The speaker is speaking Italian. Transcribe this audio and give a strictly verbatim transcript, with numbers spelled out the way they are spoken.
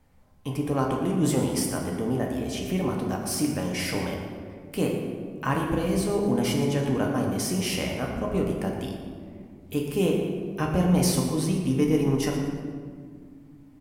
intitolato L'illusionista del duemiladieci, firmato da Sylvain Chomet, che ha ripreso una sceneggiatura mai messa in scena proprio di Tati e che ha permesso così di vedere in un certo